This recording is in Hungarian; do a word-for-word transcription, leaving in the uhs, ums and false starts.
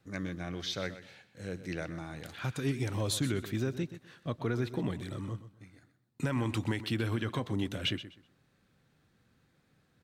nem önállóság dilemmája. Hát igen, ha a szülők fizetik, akkor ez egy komoly dilemma. Igen. Nem mondtuk még ki, de hogy a kapunyítási